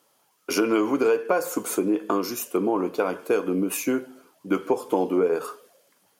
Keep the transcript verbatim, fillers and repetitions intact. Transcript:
Je ne voudrais pas soupçonner injustement le caractère de Monsieur de Portenduère.